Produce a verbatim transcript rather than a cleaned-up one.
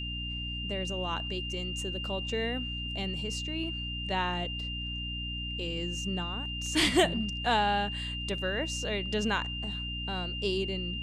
there's a lot baked into the culture and the history that is not uh, diverse or does not um, aid in